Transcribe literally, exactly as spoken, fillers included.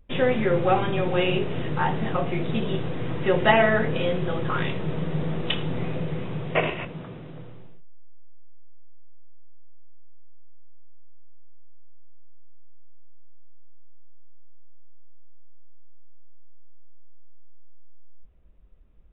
Sure you're well on your way uh, to help your kitty feel better in no time.